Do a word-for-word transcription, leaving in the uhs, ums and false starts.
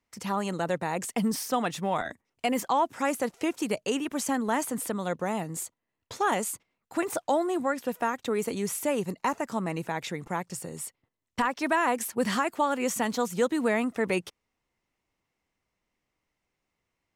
Italian leather bags, and so much more. And is all priced at fifty to eighty percent less than similar brands. Plus, Quince only works with factories that use safe and ethical manufacturing practices. Pack your bags with high-quality essentials you'll be wearing for vacation.